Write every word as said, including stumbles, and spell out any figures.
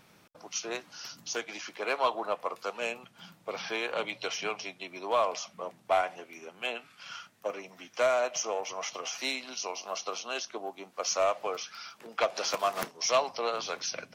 Potser sacrificarem algun apartament per fer habitacions individuals, amb bany, evidentment, per invitats, o els nostres fills, o els nostres nets que vulguin passar pues, un cap de setmana amb nosaltres, etcètera.